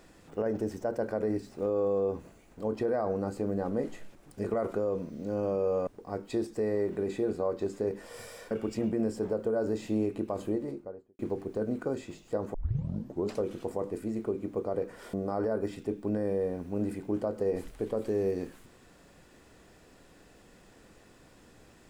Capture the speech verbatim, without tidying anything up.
la intensitatea care uh, o cerea un asemenea meci. E clar că uh, aceste greșeli sau aceste mai puțin bine se datorează și echipa Suediei, care este o echipă puternică și știam cu ăsta, o echipă foarte fizică, o echipă care aleargă și te pune în dificultate pe toate